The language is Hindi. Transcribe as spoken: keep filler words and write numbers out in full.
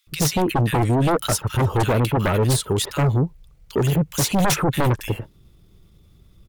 किसी इंटरव्यू में असफल हो जाने के बारे में सोचता हूँ तो मेरे पसीने छूटने लगते हैं।